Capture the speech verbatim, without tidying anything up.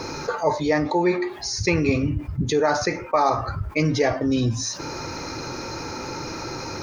of Yankovic singing Jurassic Park in Japanese.